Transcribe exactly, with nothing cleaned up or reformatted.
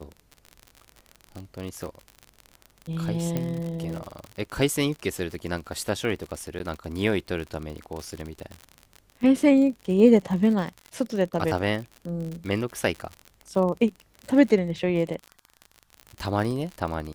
本当にそう。え海鮮ユッケー、な。え、海鮮ユッケするときなんか下処理とかする？なんか匂い取るためにこうするみたい海鮮ユッケ家で食べない。外で食な。あ、べ食る。べんうん。めんどくさいか。そう。え、食べてるんでしょ家で。たまにね、たまに。